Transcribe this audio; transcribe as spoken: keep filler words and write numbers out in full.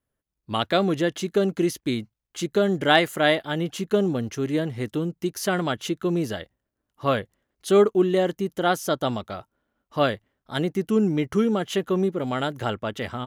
म्हाका म्हज्या chicken crispy, chicken dry fry आनी चिकन मंचुरियन हेतूंत तिखसाण मात्शी कमी जाय. हय, चड उरल्यार ती त्रास जाता म्हाका. हय, आनी तितून मिठूय मात्शें कमी प्रमाणांत घालपाचें हां.